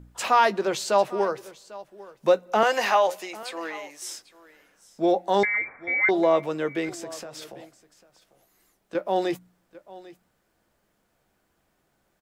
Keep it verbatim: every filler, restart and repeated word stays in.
tied to their self-worth. But unhealthy threes will only love when they're being successful. They're only